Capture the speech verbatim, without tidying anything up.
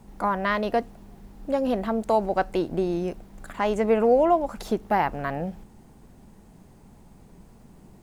ก่อนหน้านี้ก็ยังเห็นทำตัวปกติดีใครจะไปรู้หรอกว่าคิดแบบนั้น